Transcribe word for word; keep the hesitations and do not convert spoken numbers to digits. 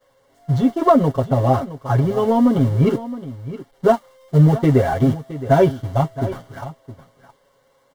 直番の方はありのままに見るが表であり、大非バックだ。